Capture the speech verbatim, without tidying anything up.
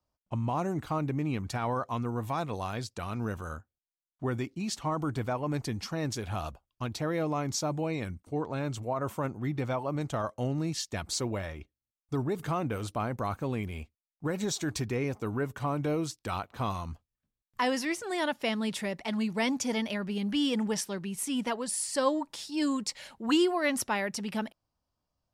a modern condominium tower on the revitalized Don River. We're the East Harbor Development and Transit Hub. Ontario Line Subway and Portland's waterfront redevelopment are only steps away. The Riv Condos by Broccolini. Register today at the riv condos dot com. I was recently on a family trip and we rented an Airbnb in Whistler, B C that was so cute. We were inspired to become